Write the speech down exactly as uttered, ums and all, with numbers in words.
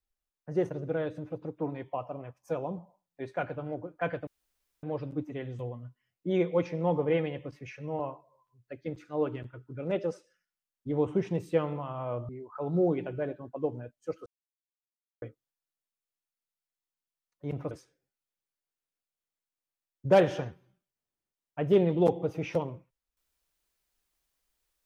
Здесь разбираются инфраструктурные паттерны в целом, то есть как это, мог, как это может быть реализовано. И очень много времени посвящено таким технологиям, как Kubernetes, его сущностям, Helm и так далее и тому подобное. Это все, что инфраструктура. Дальше. Отдельный блок посвящен